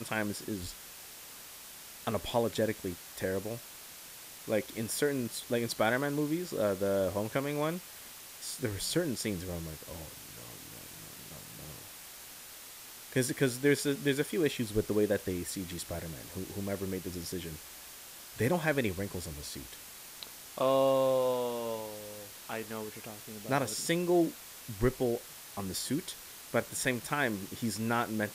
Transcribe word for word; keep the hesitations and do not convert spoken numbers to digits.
sometimes is unapologetically terrible. Like in certain, like in Spider-Man movies, uh, the Homecoming one, there were certain scenes where I'm like, oh no, no, no, no, no. Because because there's a, there's a few issues with the way that they C G Spider-Man. Who, whomever made the decision, they don't have any wrinkles on the suit. Oh, I know what you're talking about. Not a single ripple on the suit, but at the same time, he's not meant